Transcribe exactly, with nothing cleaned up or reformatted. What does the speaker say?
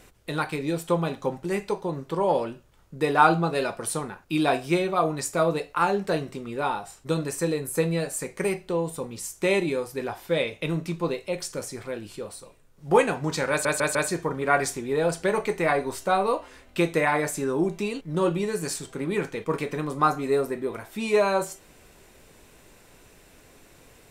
en la que Dios toma el completo control del alma de la persona y la lleva a un estado de alta intimidad, donde se le enseña secretos o misterios de la fe en un tipo de éxtasis religioso. Bueno, muchas gracias, gracias por mirar este video. Espero que te haya gustado, que te haya sido útil. No olvides de suscribirte porque tenemos más videos de biografías,